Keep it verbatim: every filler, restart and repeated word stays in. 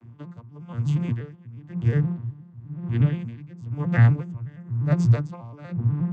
a couple of months, you need to, you need to get, you know, you need to get some more bandwidth on there. That's, that's all that.